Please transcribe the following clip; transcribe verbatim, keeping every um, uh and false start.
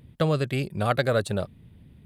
మొట్టమొదటి నాటక రచన.